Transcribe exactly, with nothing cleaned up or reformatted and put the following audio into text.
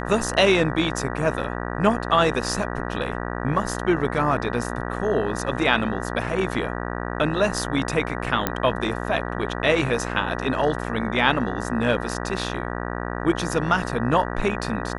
Thus A and B together, not either separately, must be regarded as the cause of the animal's behavior, unless we take account of the effect which A has had in altering the animal's nervous tissue, which is a matter not patent